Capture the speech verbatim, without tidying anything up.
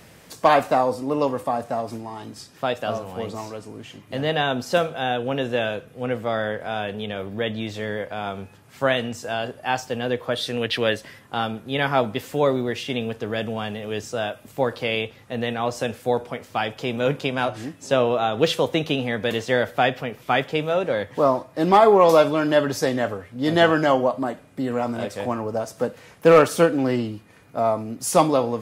It's five thousand, a little over five thousand lines. Five thousand lines. Horizontal resolution. Yeah. And then um, some uh, one of the one of our uh, you know Red user um, friends uh, asked another question, which was, um, you know how before we were shooting with the Red one, it was uh, four K, and then all of a sudden four point five K mode came out. Mm-hmm. So uh, wishful thinking here, but is there a five point five K mode? Or well, in my world, I've learned never to say never. You okay. never know what might be around the next okay. corner with us, but there are certainly um, some level of